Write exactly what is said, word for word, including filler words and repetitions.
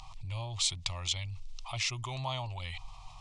"No," said Tarzan. "I shall go my own way."